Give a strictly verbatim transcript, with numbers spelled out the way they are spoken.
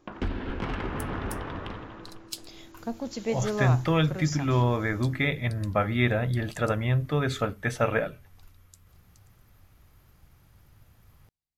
Ostentó el título de duque en Baviera y el tratamiento de Su Alteza Real.